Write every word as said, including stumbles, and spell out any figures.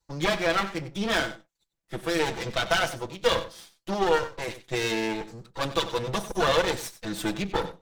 Mundial que ganó Argentina, que fue en Qatar hace poquito, tuvo, este, contó con dos jugadores en su equipo